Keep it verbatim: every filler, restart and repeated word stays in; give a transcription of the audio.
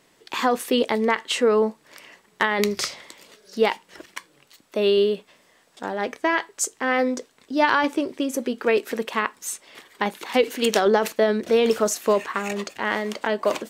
healthy and natural, and yep, they are like that. And yeah, I think these will be great for the cats. I th hopefully they'll love them. They only cost four pounds, and I got the